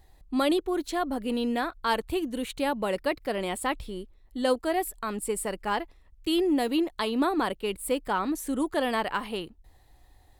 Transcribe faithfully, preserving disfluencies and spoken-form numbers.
मणिपूरच्या भगिनींना आर्थिकदृष्ट्या बळकट करण्यासाठी लवकरच आमचे सरकार तीन नवीन ऐमा मार्केटचे काम सुरू करणार आहे.